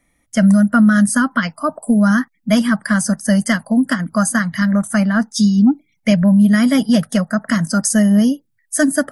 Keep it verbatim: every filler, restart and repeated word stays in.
จำนวนประมาณยี่สิบปลายครอบครัวได้รับค่าชดเชยจากโครงการก่อสร้างทางรถไฟลาวจีนแต่บ่มีรายละเอียดเกี่ยวกับการชดเชยซึ่งสะ